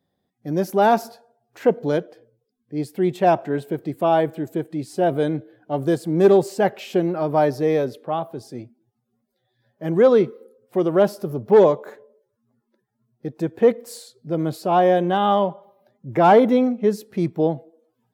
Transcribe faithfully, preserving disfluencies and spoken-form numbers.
In this last triplet, these three chapters, fifty-five through fifty-seven, of this middle section of Isaiah's prophecy, and really for the rest of the book, it depicts the Messiah now guiding His people